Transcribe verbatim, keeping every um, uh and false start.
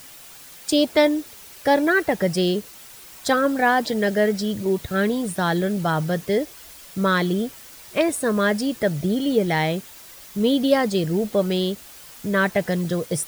चेतन कर्नाटक जे चामराजनगर जी ॻोठाणी ज़ालुनि बाबति माली ऐं समाजी तब्दीलीअ लाइ मीडिया जे रूप में नाटकनि जो इस्तेमालु